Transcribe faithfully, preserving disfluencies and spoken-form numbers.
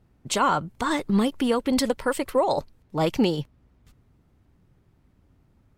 job, but might be open to the perfect role, like me.